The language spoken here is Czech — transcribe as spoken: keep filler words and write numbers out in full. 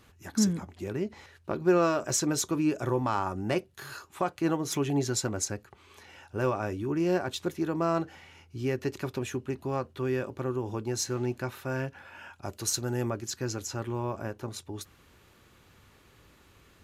jak se hmm. tam děli. Pak byl es em eskový románek, fakt jenom složený z es em esek. Leo a Julie. A čtvrtý román je teďka v tom šuplíku a to je opravdu hodně silný kafe a to se jmenuje Magické zrcadlo a je tam spousta